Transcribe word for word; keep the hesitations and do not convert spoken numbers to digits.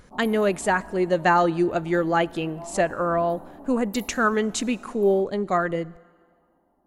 "I know exactly the value of your liking," said Earl, who had determined to be cool and guarded.